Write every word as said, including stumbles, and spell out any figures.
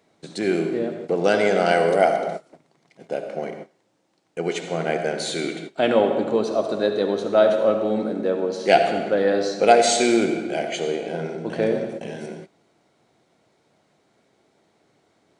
to do, yeah. but Lenny and I were out at that point, at which point I then sued. I know, because after that there was a live album and there was yeah. different players. But I sued, actually, and, okay. and, and